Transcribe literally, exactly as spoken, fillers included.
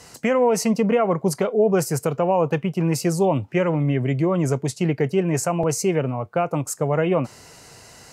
С первого сентября в Иркутской области стартовал отопительный сезон. Первыми в регионе запустили котельные самого северного Катангского района.